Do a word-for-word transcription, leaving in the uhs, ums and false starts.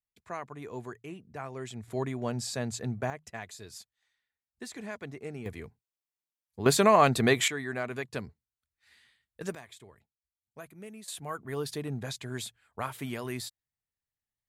property over eight dollars and forty-one cents in back taxes. This could happen to any of you. Listen on to make sure you're not a victim. The backstory. Like many smart real estate investors, Raffaelli's